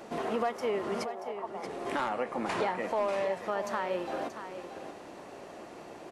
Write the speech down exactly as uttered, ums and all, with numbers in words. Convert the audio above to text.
You want to, you want to recommend? Ah, recommend. Yeah, okay. for for Thai. Thai